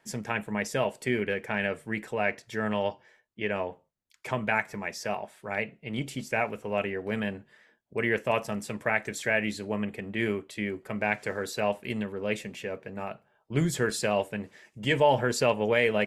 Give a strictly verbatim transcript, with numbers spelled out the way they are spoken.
some time for myself too, to kind of recollect, journal, you know, come back to myself, right? And you teach that with a lot of your women. What are your thoughts on some practice strategies a woman can do to come back to herself in the relationship and not lose herself and give all herself away like